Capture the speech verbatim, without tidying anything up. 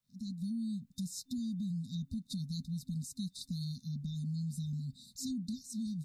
that very disturbing uh, picture that was being sketched there uh, by Nimzana. So does he have